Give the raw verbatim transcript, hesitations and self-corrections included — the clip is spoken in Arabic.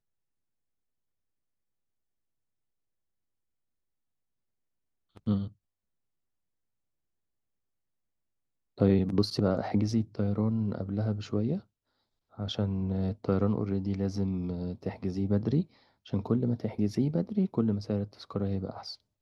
مم. طيب بصي بقى، احجزي الطيران قبلها بشوية، عشان الطيران اوريدي لازم تحجزيه بدري، عشان كل ما تحجزيه بدري كل ما سعر التذكرة هيبقى أحسن.